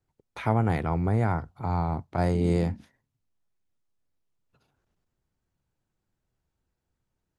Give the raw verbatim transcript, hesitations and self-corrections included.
ถ้าวันไหนเราไม่อยากอ่าไป